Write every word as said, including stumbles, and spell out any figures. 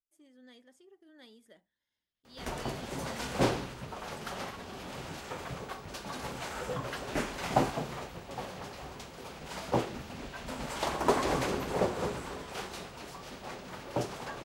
si es una isla, sí creo que es una isla. Y